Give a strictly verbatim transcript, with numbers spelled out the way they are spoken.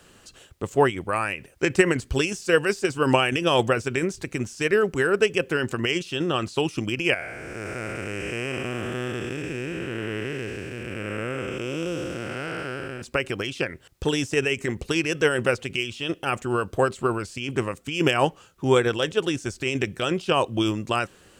before you ride. The Timmins Police Service is reminding all residents to consider where they get their information on social media. Speculation. Police say they completed their investigation after reports were received of a female who had allegedly sustained a gunshot wound last